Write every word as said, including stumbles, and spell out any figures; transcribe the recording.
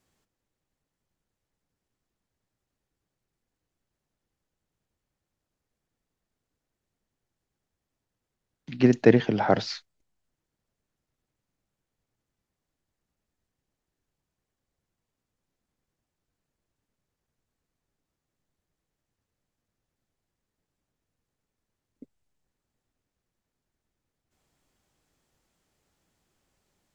الجيل التاريخي للحرس.